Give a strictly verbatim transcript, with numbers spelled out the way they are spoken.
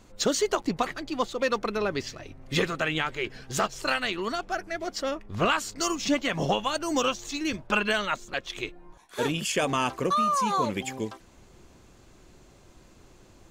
Co si to ty parchanti o sobě do prdele myslej? Že to tady nějaký zasranej lunapark nebo co? Vlastnoručně těm hovadům rozstřílím prdel na snačky. Rýša má kropící konvičku.